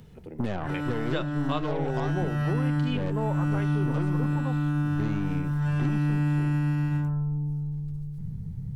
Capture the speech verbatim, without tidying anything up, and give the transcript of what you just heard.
取りました。じゃあ、あのー、もう貿易の値というのがそれほど